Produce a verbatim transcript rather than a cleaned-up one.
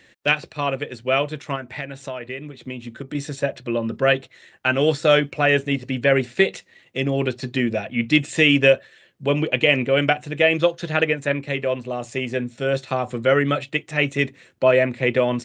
That's part of it as well, to try and pen a side in, which means you could be susceptible on the break. And also players need to be very fit in order to do that. You did see that when we, again, going back to the games Oxford had against M K Dons last season, first half were very much dictated by M K Dons.